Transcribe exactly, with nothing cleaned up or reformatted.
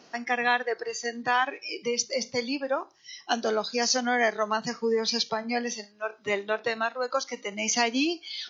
a encargar de presentar de este libro, Antología sonora de romances judíos españoles del norte de Marruecos, que tenéis allí